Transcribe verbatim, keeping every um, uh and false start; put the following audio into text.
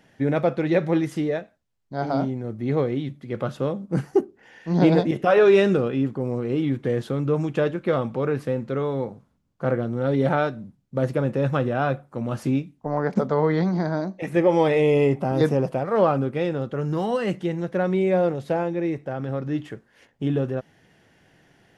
de una patrulla de policía y Ajá. nos dijo, hey, ¿qué pasó? Y, no- y estaba lloviendo y como, hey, ustedes son dos muchachos que van por el centro cargando una vieja básicamente desmayada, como así? Como que está todo bien, ajá. Este como, eh, Y están- se el- la están robando, ¿qué? Nosotros, no, es que es nuestra amiga, no sangre y estaba mejor dicho. Y los de la